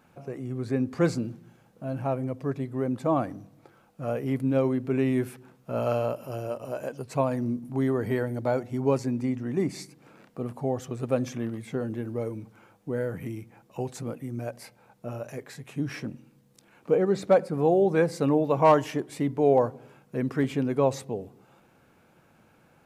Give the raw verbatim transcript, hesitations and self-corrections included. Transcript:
that he was in prison and having a pretty grim time, uh, even though we believe uh, uh, at the time we were hearing about he was indeed released, but of course was eventually returned in Rome, where he ultimately met uh, execution. But irrespective of all this and all the hardships he bore in preaching the gospel,